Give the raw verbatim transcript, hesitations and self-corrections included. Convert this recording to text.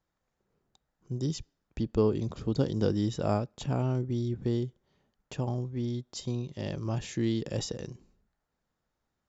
This People included in The list Are Chai Yee Wei Chong Tze Chien and Masuri S N